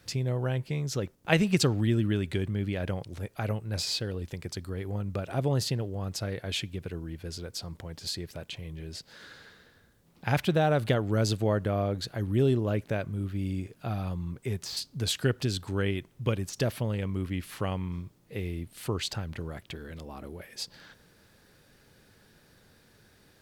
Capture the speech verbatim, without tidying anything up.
Tino rankings. Like, I think it's a really, really good movie. I don't, I don't necessarily think it's a great one, but I've only seen it once. I, I should give it a revisit at some point to see if that changes. After that, I've got Reservoir Dogs. I really like that movie. Um, it's the script is great, but it's definitely a movie from a first-time director in a lot of ways.